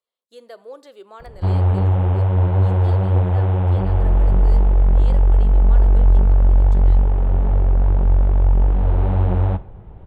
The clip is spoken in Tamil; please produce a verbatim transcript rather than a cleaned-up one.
இந்த மூன்று விமான நிலையங்களில் இந்தியாவில் உள்ள முக்கிய நகரங்களுக்கு நேரப்படி விமானங்கள் இயக்கப்படுகின்றன.